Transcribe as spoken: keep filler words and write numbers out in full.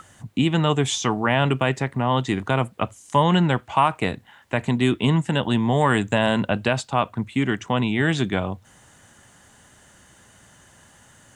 Even though they're surrounded by technology, they've got a, a phone in their pocket that can do infinitely more than a desktop computer twenty years ago.